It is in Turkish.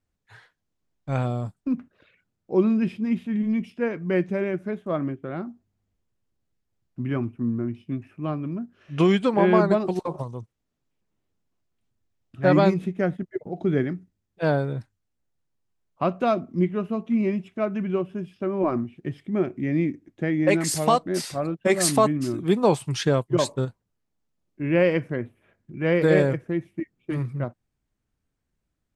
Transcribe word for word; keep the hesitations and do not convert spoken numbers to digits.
Aa, Onun dışında işte Linux'te B T R F S var mesela. Biliyor musun bilmem hiç Linux kullandın mı? duydum ama Ee, hani bana kullanmadım. Ya yani ilgini ben çekerse bir oku derim. yani Hatta Microsoft'un yeni çıkardığı bir dosya sistemi varmış. Eski mi? Yeni te, yeniden exFAT parlatmaya parlatıyorlar mı exFAT bilmiyorum. Windows mu şey Yok. yapmıştı? R F S. De R E F S diye bir şey Hı hı. çıkar.